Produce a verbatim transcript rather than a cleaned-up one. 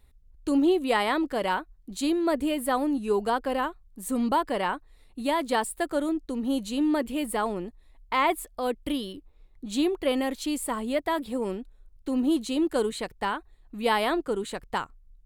तुम्ही व्यायाम करा, जिममध्ये जाऊन योगा करा, झुंबा करा, या जास्तकरून तुम्ही जिममध्ये जाऊन ॲज अ ट्री, जिम ट्रेनरची साह्यता घेऊन तुम्ही जिम करू शकता, व्यायाम करू शकता.